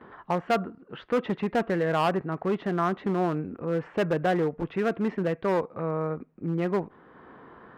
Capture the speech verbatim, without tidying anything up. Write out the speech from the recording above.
Ali sad, što će čitatelj raditi, na koji će način on uh, sebe dalje upućivati, mislim da je to uh, njegov